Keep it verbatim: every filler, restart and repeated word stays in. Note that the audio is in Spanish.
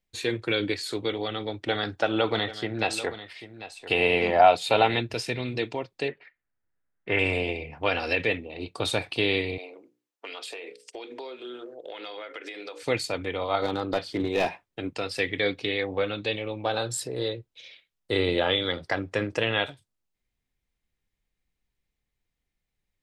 Creo que es súper bueno complementarlo con el gimnasio, que al solamente hacer un deporte, eh, bueno, depende, hay cosas que, no sé, fútbol uno va perdiendo fuerza, pero va ganando agilidad, entonces creo que es bueno tener un balance. Eh, a mí me encanta entrenar.